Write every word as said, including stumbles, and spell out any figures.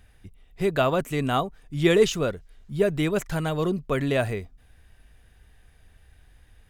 हे गावाचे नाव येळेश्व़र या देवस्थानावरून पडले आहे.